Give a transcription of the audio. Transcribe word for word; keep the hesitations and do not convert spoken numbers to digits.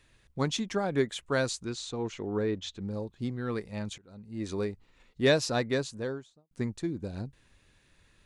When she tried to express this social rage to Milt, he merely answered uneasily, "Yes, I guess there's something to that."